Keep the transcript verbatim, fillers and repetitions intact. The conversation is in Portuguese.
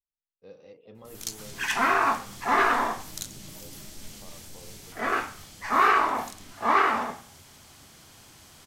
É, é mais uma...